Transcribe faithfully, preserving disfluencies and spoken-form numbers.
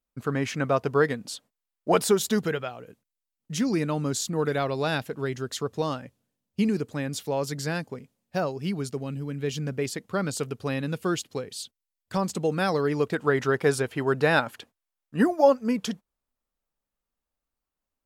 information about the brigands. What's so stupid about it? Julian almost snorted out a laugh at Raedric's reply. He knew the plan's flaws exactly. Hell, he was the one who envisioned the basic premise of the plan in the first place. Constable Mallory looked at Raedric as if he were daft. You want me to...